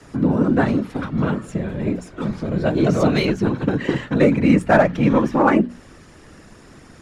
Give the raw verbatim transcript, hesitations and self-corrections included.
No Andar em Farmácia, é isso, professora? Já isso mesmo. Alegria estar aqui. Vamos falar em